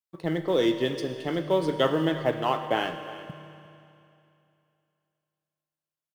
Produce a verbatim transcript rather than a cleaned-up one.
Chemical agents and chemicals the government had not banned.